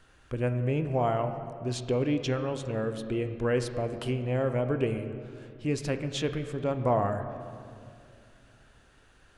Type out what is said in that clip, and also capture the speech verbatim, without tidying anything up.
But in the meanwhile, this doughty general's nerves being braced by the keen air of Aberdeen, he has taken shipping for Dunbar,